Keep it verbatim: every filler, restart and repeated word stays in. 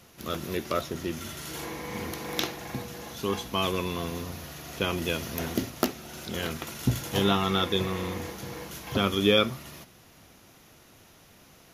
at may positive source power ng charger. Ayan. Ayan. Kailangan natin ng charger.